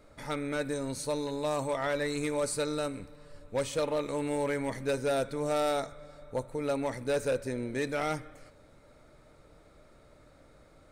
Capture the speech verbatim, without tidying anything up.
محمد صلى الله عليه وسلم. وشر الأمور محدثاتها وكل محدثة بدعة